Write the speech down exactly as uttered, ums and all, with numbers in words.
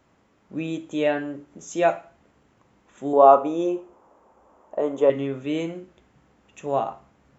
Wee Tian Siak Foo Ah Bee and Genevieve Chua